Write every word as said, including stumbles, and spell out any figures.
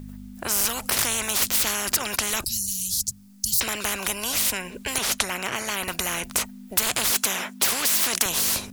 So cremig, zart und lockerleicht, dass man beim Genießen nicht lange alleine bleibt. Der echte Tu's für dich.